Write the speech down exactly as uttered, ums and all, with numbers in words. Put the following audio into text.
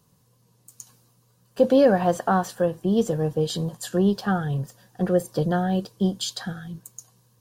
Kabira has asked for a visa revision three times and was denied each time.